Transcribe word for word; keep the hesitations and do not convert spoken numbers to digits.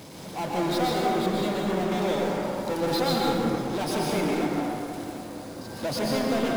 a pensar simplemente un amigo conversando, la setenta. La setenta